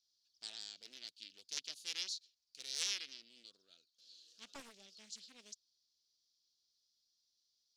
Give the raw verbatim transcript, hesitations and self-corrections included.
para venir aquí. Lo que hay que hacer es creer en el mundo rural. Ha podido el consejero de